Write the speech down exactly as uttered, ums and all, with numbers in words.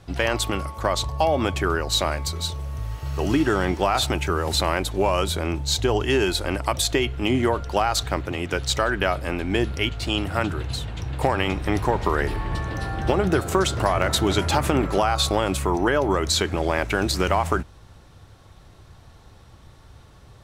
advancement across all material sciences. The leader in glass material science was, and still is, an upstate New York glass company that started out in the mid eighteen hundreds, Corning Incorporated. One of their first products was a toughened glass lens for railroad signal lanterns that offered